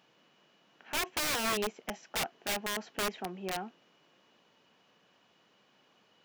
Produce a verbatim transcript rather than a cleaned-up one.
how far away is Ascott Raffles Place from here?